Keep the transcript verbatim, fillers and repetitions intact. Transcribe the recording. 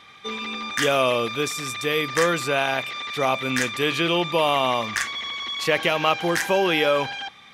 Yo, this is Dave Burzak dropping the digital bomb. Check out my portfolio.